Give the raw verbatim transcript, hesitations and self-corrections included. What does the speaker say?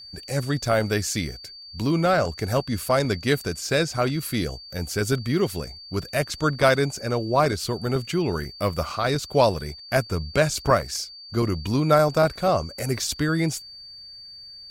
every time they see it. Blue Nile can help you find the gift that says how you feel and says it beautifully, with expert guidance and a wide assortment of jewelry of the highest quality at the best price. Go to Blue Nile dot com and experience